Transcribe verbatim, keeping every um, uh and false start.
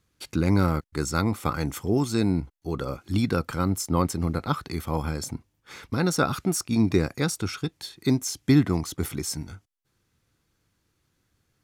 nicht länger Gesangverein Frohsinn oder Liederkranz neunzehnhundertacht e V heißen. Meines Erachtens ging der erste Schritt ins Bildungsbeflissene.